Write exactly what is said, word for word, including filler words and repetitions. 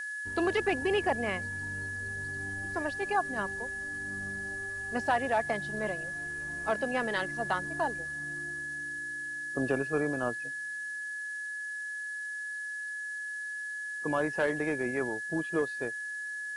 तुम मुझे पिक भी नहीं करने आए। समझते क्या अपने आप को? मैं सारी रात टेंशन में रही हूँ और तुम यहाँ मिनाल के साथ दांत निकाल रहे हो। तुम जेलस हो रही हो मिनाल से? तुम्हारी साइड लेके गई है वो, पूछ लो उससे।